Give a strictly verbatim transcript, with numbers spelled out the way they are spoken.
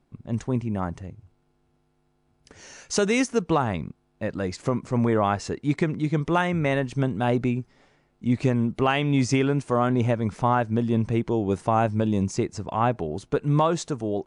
in twenty nineteen. So there's the blame, at least from, from where I sit. You can you can blame management, maybe. You can blame New Zealand for only having five million people with five million sets of eyeballs. But most of all,